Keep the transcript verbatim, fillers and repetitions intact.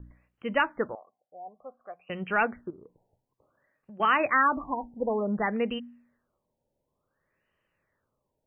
deductibles, and prescription drug fees. Why add hospital indemnity?